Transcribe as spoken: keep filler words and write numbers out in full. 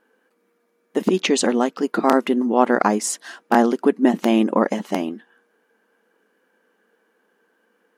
The features are likely carved in water ice by liquid methane or ethane.